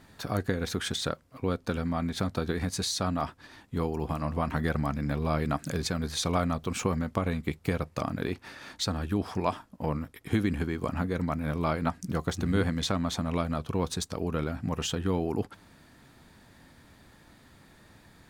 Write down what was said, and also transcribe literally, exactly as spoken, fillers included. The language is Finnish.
aikajärjestyksessä luettelemaan, niin sanotaan, että ihan se sana jouluhan on vanha germaaninen laina. Eli se on itse asiassa lainautunut Suomeen parinkin kertaan. Eli sana juhla on hyvin, hyvin vanha germaaninen laina, joka sitten myöhemmin sama sana lainautui Ruotsista uudelleen muodossa joulu.